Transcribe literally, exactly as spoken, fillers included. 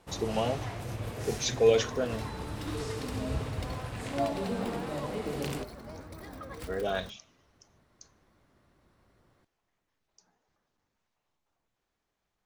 Humano, o psicológico também. Verdade.